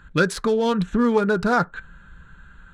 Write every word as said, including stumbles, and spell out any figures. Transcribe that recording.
Let's go on through and attack.